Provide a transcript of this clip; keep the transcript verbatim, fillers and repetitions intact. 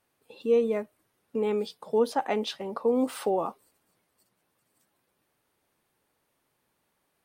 hier ja nämlich große Einschränkungen vor.